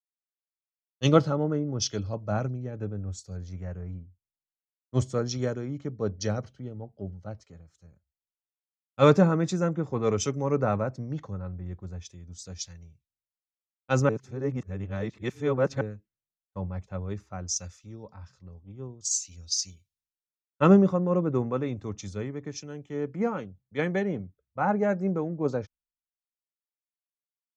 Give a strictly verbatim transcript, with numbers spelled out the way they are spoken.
انگار تمام این مشکل‌ها برمیگرده به نوستالژی‌گرایی. نوستالژی‌گرایی که با جبر توی ما قوت گرفته. البته همه چیزم که خدا رو شکر ما رو دعوت میکنن به یه گذشته دوست داشتنی. از مکتب طریقه‌ای که فیوبت تا مکتب‌های فلسفی و اخلاقی و سیاسی. همه میخوان ما رو به دنبال اینطور چیزایی بکشونن که بیاین، بیاین بریم، برگردیم به اون گذشته.